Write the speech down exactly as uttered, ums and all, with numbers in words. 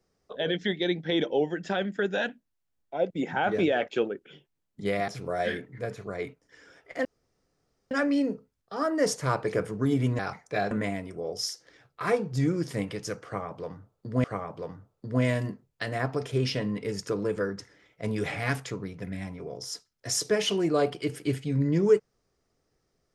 And if you're getting paid overtime for that, I'd be Yeah. happy actually. Yeah, that's right. That's right. And, and I mean, on this topic of reading out that manuals, I do think it's a problem when problem when an application is delivered and you have to read the manuals, especially like if if you knew it